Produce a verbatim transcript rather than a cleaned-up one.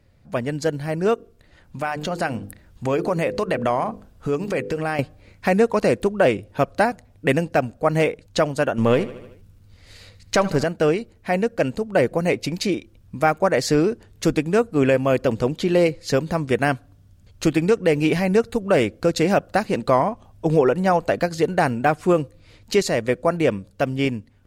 và nhân dân hai nước và cho rằng với quan hệ tốt đẹp đó, hướng về tương lai, hai nước có thể thúc đẩy hợp tác để nâng tầm quan hệ trong giai đoạn mới. Trong thời gian tới, hai nước cần thúc đẩy quan hệ chính trị và qua đại sứ, Chủ tịch nước gửi lời mời Tổng thống Chile sớm thăm Việt Nam. Chủ tịch nước đề nghị hai nước thúc đẩy cơ chế hợp tác hiện có, ủng hộ lẫn nhau tại các diễn đàn đa phương, chia sẻ về quan điểm, tầm nhìn,